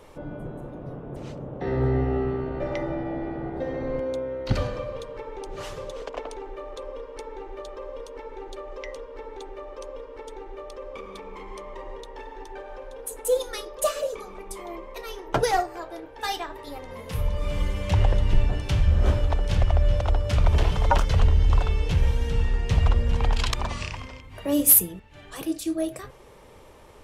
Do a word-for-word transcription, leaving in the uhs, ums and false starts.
Today my daddy will return, and I will help him fight off the enemies. Gracie, why did you wake up?